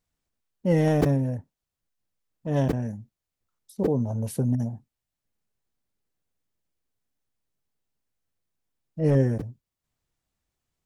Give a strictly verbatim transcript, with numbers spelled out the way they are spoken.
ええ、ええ、そうなんですね。ええ、